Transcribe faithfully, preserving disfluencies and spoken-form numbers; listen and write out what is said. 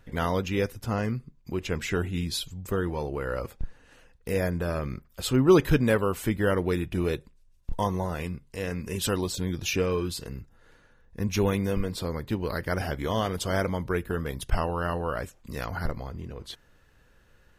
technology at the time, which I'm sure he's very well aware of. And um, so we really couldn't ever figure out a way to do it online. And he started listening to the shows and enjoying them. And so I'm like, dude, well, I got to have you on. And so I had him on Breaker and Maine's Power Hour. I you know had him on, you know, it's